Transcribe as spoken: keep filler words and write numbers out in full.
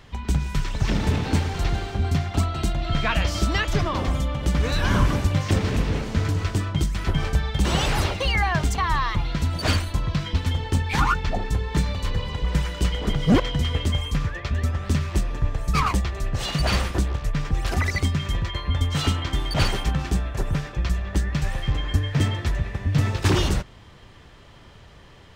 Gotta snatch them all! It's hero time!